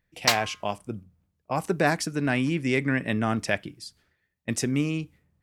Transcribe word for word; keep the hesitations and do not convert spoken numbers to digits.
cash off the off the backs of the naive, the ignorant, and non-techies. And to me,